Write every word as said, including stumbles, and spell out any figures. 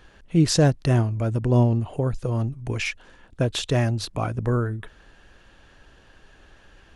He sat down by the blown hawthorn bush that stands by the burg.